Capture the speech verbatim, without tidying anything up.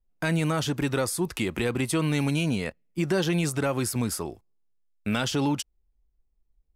а не наши предрассудки, приобретенные мнения и даже не здравый смысл. Наши лучшие